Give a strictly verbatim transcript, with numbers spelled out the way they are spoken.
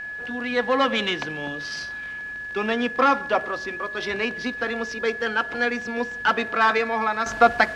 Tur je volovinismus. To není pravda, prosím, protože nejdřív tady musí být ten napnelismus, aby právě mohla nastat tak